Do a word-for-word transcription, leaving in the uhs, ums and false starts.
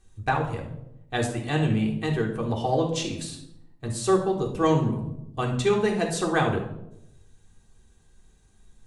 about him as the enemy entered from the Hall of Chiefs and circled the throne room until they had surrounded